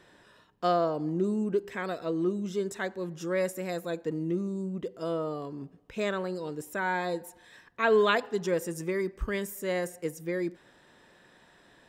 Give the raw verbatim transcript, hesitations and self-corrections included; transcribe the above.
um, nude kind of illusion type of dress. It has like the nude um, paneling on the sides. I like the dress. It's very princess. It's very